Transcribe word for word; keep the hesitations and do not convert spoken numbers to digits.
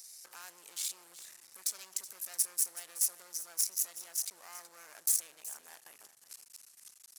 on the issue pertaining to Professor Zoetis, so those of us who said yes to all were abstaining on that item.